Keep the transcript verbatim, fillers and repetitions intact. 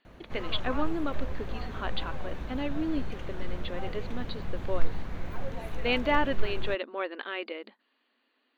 Finished, I warmed them up with cookies and hot chocolate, and I really think the men enjoyed it as much as the boys. They undoubtedly enjoyed it more than I did.